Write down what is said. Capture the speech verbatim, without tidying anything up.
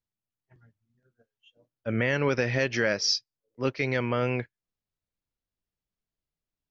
A man with a headdress looking among